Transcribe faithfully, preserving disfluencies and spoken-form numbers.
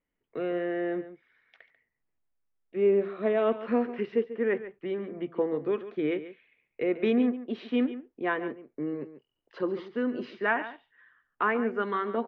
Eee, eee, hayata teşekkür ettiğim bir konudur ki, eee, benim işim, yani, ımm, çalıştığım işler aynı zamanda